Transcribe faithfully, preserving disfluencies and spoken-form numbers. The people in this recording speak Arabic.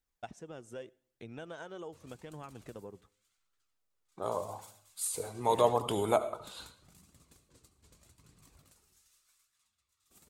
احسبها ازاي؟ ان انا انا لو في مكانه هعمل كده برضو. اه بس الموضوع يعني برضو لا.